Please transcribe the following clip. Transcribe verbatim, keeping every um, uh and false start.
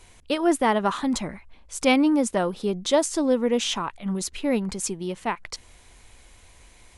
It was that of a hunter, standing as though he had just delivered a shot and was peering to see the effect.